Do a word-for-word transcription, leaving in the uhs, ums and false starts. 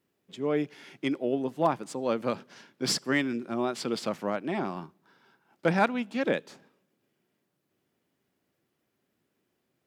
Joy in all of life. It's all over the screen and all that sort of stuff right now. But how do we get it?